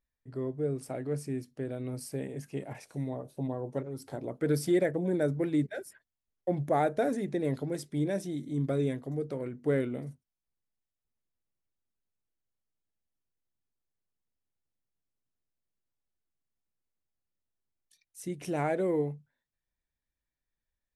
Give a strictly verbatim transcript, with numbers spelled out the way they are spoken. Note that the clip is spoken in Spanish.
Goebbels, algo así, espera, no sé, es que, ay, ¿cómo, cómo hago para buscarla? Pero sí, era como unas bolitas con patas y tenían como espinas y invadían como todo el pueblo. Sí, claro.